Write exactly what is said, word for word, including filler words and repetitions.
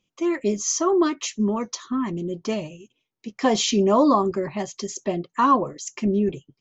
there is so much more time in a day because she no longer has to spend hours commuting.